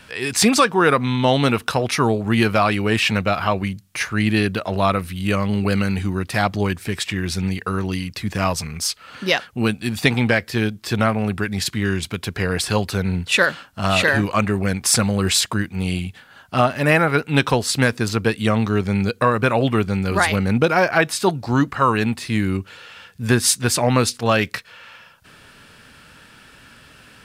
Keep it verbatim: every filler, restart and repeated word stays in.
It seems like we're at a moment of cultural reevaluation about how we treated a lot of young women who were tabloid fixtures in the early two thousands. Yeah. When, thinking back to, to not only Britney Spears, but to Paris Hilton. Sure, uh, sure. Who underwent similar scrutiny. Uh, and Anna Nicole Smith is a bit younger than the, or a bit older than those right. women, but I, I'd still group her into this this almost like